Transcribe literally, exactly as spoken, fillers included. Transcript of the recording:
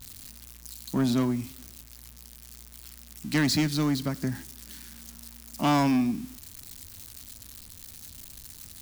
Where's Zoe? Gary, see if Zoe's back there. Um,